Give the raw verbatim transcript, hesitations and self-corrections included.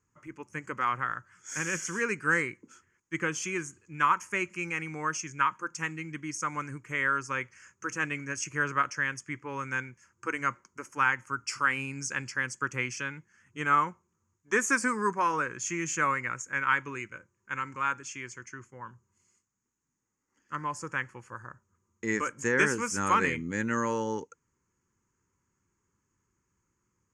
people think about her. And it's really great because she is not faking anymore. She's not pretending to be someone who cares, like pretending that she cares about trans people and then putting up the flag for trains and transportation, you know? This is who RuPaul is. She is showing us, and I believe it. And I'm glad that she is her true form. I'm also thankful for her. If but there is not funny. a mineral